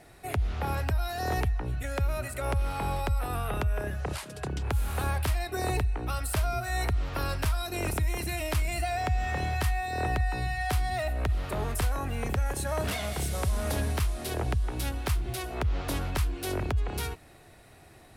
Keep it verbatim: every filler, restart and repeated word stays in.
I know that your love is gone. I can't breathe, I'm so weak. I know this isn't easy. Don't tell me that your love's gone.